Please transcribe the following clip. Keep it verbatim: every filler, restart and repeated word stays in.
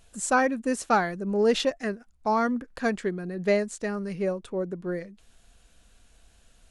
At the sight of this fire, the militia and armed countrymen advanced down the hill toward the bridge.